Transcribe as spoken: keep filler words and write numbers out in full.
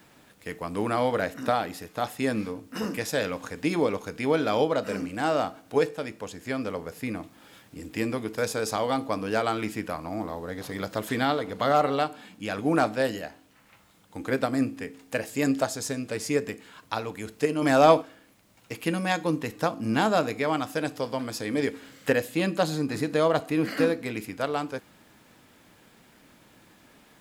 que cuando una obra está y se está haciendo, porque ese es el objetivo, el objetivo es la obra terminada, puesta a disposición de los vecinos. Y entiendo que ustedes se desahogan cuando ya la han licitado. No, la obra hay que seguirla hasta el final, hay que pagarla, y algunas de ellas, concretamente trescientas sesenta y siete, a lo que usted no me ha dado, es que no me ha contestado nada de qué van a hacer estos dos meses y medio. trescientas sesenta y siete obras tiene usted que licitarla antes.